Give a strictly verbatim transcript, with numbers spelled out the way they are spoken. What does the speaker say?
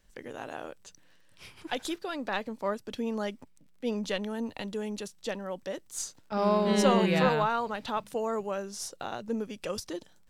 figure that out. I keep going back and forth between like being genuine and doing just general bits. Oh, so yeah. for a while, my top four was uh, the movie Ghosted.